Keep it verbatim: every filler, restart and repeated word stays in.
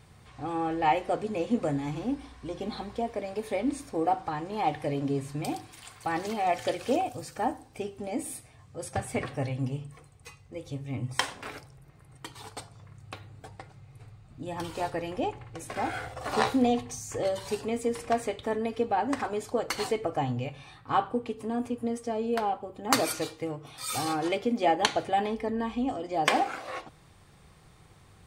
Like अभी नहीं बना है, लेकिन हम क्या करेंगे फ्रेंड्स, थोड़ा पानी ऐड करेंगे इसमें। पानी ऐड करके उसका थिकनेस उसका सेट करेंगे। देखिए फ्रेंड्स, ये हम क्या करेंगे, इसका थिकनेस थिकनेस इसका सेट करने के बाद हम इसको अच्छे से पकाएंगे। आपको कितना थिकनेस चाहिए आप उतना रख सकते हो, आ, लेकिन ज़्यादा पतला नहीं करना है और ज़्यादा